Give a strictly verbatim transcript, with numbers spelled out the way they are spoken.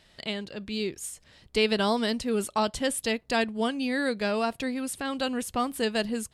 and abuse. David Almond, who was autistic, died one year ago after he was found unresponsive at his